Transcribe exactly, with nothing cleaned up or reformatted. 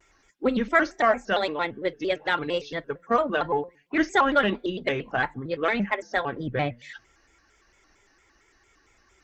When you first start selling on with D S Domination at the pro level, you're selling on an eBay platform. You're learning how to sell on eBay.